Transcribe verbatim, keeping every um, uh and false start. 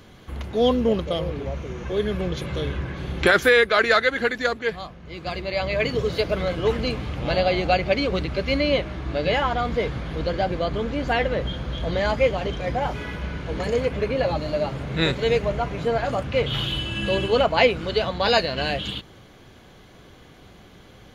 कौन ढूंढता है? कोई नहीं ढूंढ सकता ये। कैसे? एक गाड़ी आगे भी खड़ी थी आपके? हाँ, एक गाड़ी मेरे आगे खड़ी थी, उस चक्कर में रोक दी। मैंने कहा ये गाड़ी खड़ी है, कोई दिक्कत ही नहीं है। मैं गया आराम से, उधर जाके बाथरूम थी साइड में, और मैं आके गाड़ी बैठा और मैंने ये खिड़की लगाने लगा। उतने में एक बंदा पीछे आया भाग के, तो उसने बोला भाई मुझे अम्बाला जाना है।